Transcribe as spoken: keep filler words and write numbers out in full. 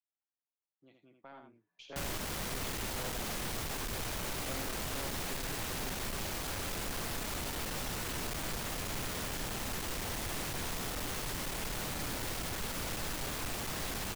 Niech mi Pan przejdzie.